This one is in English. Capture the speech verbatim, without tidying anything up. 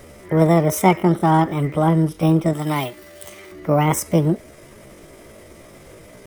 without a second thought and plunged into the night, grasping